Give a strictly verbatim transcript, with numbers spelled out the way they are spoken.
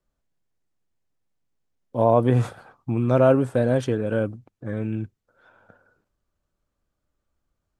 Abi bunlar harbi fena şeyler ha. Yani